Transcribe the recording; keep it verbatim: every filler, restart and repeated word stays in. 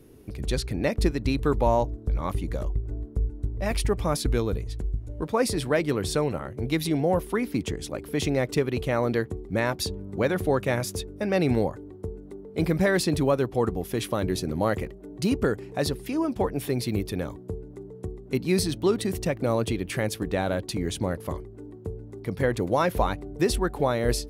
You can just connect to the deeper ball and off you go. Extra possibilities. Replaces regular sonar and gives you more free features like fishing activity calendar, maps, weather forecasts, and many more. In comparison to other portable fish finders in the market, Deeper has a few important things you need to know. It uses Bluetooth technology to transfer data to your smartphone. Compared to Wi-Fi, this requires